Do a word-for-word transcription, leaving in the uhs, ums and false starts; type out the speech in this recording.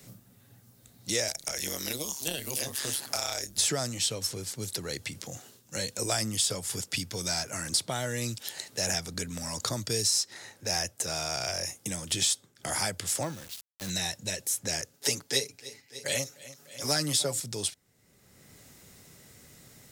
Yeah. Uh, you want me to go? Yeah, go yeah. for it first. Uh, surround yourself with, with the right people, right? Align yourself with people that are inspiring, that have a good moral compass, that, uh, you know, just are high performers and that, that's, that think big, big, big right? Right, right? Align yourself with those people.